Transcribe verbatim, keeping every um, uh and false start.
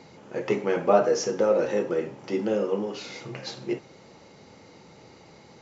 I take my bath I sit down I have my dinner almost that's it